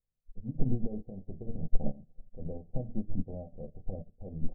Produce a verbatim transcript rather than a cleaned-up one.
If you can do those things for business plans, and there are plenty of people out there prepared to pay you